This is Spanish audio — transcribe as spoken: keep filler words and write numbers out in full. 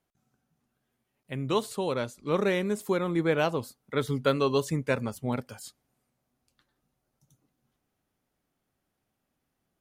En dos horas los rehenes fueron liberados, resultando dos internas muertas.